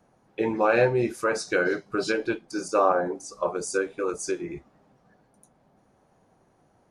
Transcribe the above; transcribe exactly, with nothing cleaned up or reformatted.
In Miami fresco presented designs of a circular city.